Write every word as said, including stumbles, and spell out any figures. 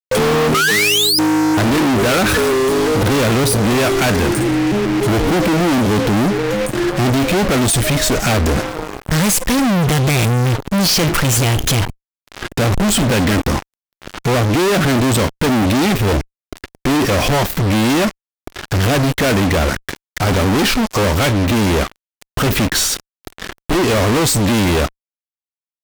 Réalos ad. Le contenu en breton indiqué par le suffixe ad. Respect d'Aben, Michel Prisac. Der Hus der Götter. Orger rendos or pengiv et horfgir radical égal. Agawish or radgir préfixe. Et or losgir